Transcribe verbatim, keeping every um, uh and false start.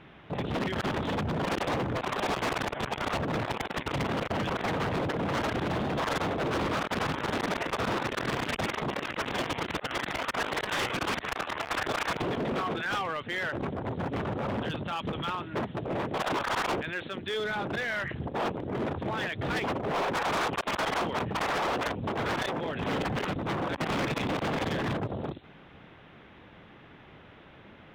Up here, there's the top of the mountain, and there's some dude out there flying a kite. Kiteboard. Kiteboard.